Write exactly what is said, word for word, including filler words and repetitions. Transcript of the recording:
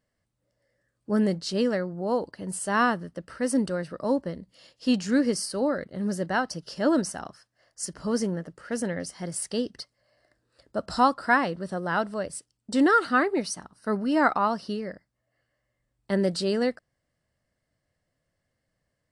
When the jailer woke and saw that the prison doors were open, he drew his sword and was about to kill himself, supposing that the prisoners had escaped. But Paul cried with a loud voice, "Do not harm yourself, for we are all here." And the jailer